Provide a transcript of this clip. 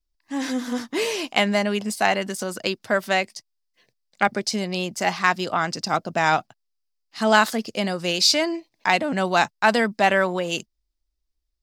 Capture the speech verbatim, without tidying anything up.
And then we decided this was a perfect opportunity to have you on to talk about halachic innovation. I don't know what other better way